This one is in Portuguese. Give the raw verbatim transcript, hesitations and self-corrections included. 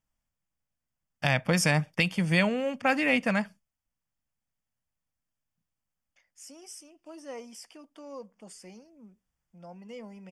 É, pois é. Tem que ver um pra direita, né? Sim, sim, pois é, isso que eu tô, tô sem nome nenhum em